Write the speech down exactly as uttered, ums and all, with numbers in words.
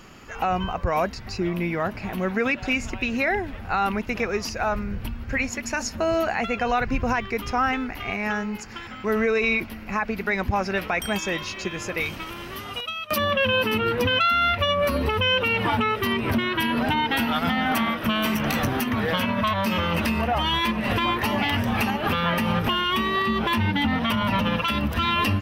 um, abroad to New York, and we're really pleased to be here. Um, we think it was um, pretty successful. I think a lot of people had good time, and we're really happy to bring a positive bike message to the city.